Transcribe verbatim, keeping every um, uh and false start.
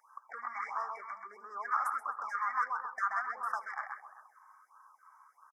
كل حاجة بالليل أصلا كنت بعملها كنت بعملها مفاجأة.